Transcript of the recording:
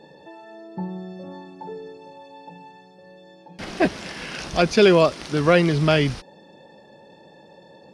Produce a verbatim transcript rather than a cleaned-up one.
I tell you what, the rain has made